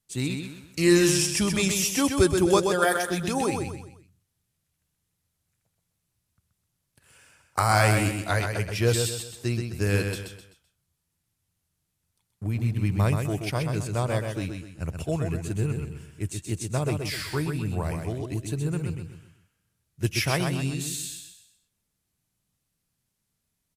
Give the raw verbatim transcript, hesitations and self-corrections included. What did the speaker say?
see, is to be stupid to what they're actually doing. I, I, I just think that we need to be mindful China is not actually an opponent, it's an enemy. It's, it's not a trading rival, it's an enemy. The Chinese